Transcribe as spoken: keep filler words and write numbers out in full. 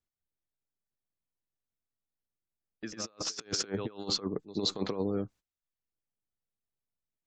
Exato, sim, sim. Ele não se, não se controla. É.